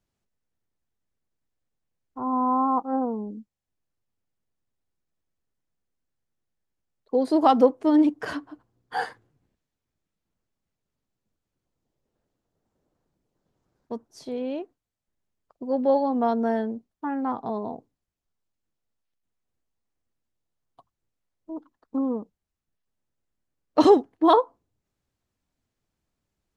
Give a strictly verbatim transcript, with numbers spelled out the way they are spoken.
아, 응. 도수가 높으니까. 그렇지. 그거 먹으면은 탈라, 어. 응. 응. 어, 뭐?